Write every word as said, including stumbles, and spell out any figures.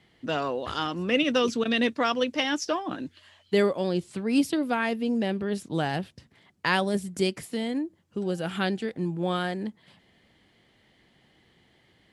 though. Um, many of those women had probably passed on. There were only three surviving members left. Alice Dixon, who was one hundred and one.